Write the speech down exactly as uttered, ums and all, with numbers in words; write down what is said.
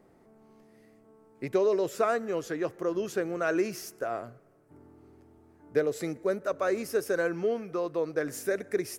Y todos los años ellos producen una lista de los cincuenta países en el mundo donde el ser cristiano